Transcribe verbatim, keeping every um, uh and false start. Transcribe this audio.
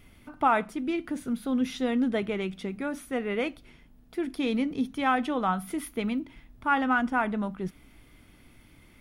AK Parti bir kısım sonuçlarını da gerekçe göstererek Türkiye'nin ihtiyacı olan sistemin parlamenter demokrasi